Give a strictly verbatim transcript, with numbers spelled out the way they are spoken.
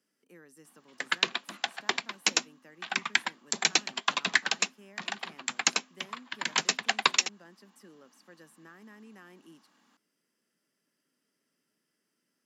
Irresistible desserts. Start by saving thirty-three percent with Prime on all body care and candles. Then get a fifteen stem bunch of tulips for just nine ninety-nine each.